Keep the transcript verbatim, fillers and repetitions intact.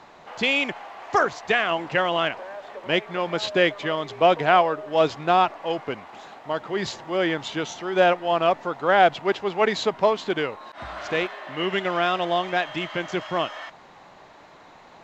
First down, Carolina. Make no mistake, Jones, Bug Howard was not open. Marquise Williams just threw that one up for grabs, which was what he's supposed to do. State moving around along that defensive front.